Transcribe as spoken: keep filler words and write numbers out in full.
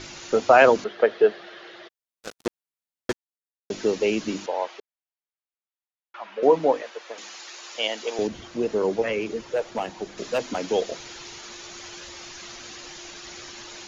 societal perspective, to evade these laws, become more and more impotent, and it will just wither away. That's my that's my goal.